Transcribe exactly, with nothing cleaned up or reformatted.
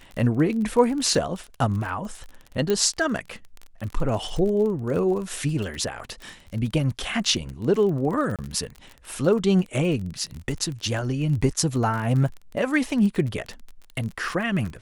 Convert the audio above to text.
and rigged for himself a mouth and a stomach, and put a whole row of feelers out, and began catching little worms and floating eggs and bits of jelly and bits of lime, everything he could get, and cramming the